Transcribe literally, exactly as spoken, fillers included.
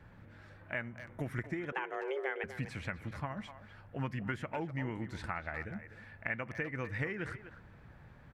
En conflicteren daardoor niet meer met fietsers en voetgangers, omdat die bussen ook nieuwe routes gaan rijden. En dat betekent dat hele